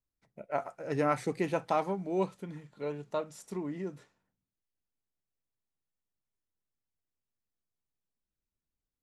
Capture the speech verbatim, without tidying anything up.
A, a gente achou que ele já estava morto, né? Que ele já estava destruído.